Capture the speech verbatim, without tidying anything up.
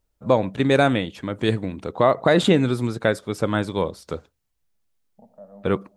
Bom, primeiramente, uma pergunta. Qua- quais gêneros musicais que você mais gosta? Pô, cara, Pra eu- eu